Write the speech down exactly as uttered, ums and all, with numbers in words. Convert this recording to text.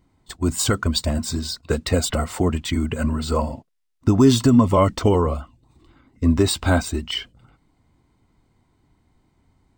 with circumstances that test our fortitude and resolve. The wisdom of our Torah in this passage